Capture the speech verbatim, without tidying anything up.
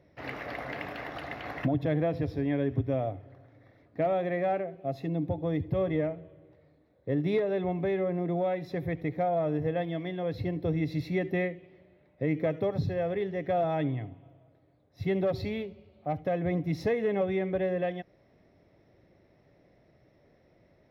Muchas gracias, señora diputada. Cabe agregar, haciendo un poco de historia, el Día del Bombero en Uruguay se festejaba desde el año mil novecientos diecisiete, el catorce de abril de cada año, siendo así hasta el veintiséis de noviembre del año